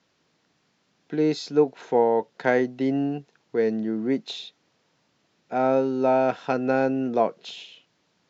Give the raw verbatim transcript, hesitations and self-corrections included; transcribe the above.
please look for Kadyn when you reach Alaunia Lodge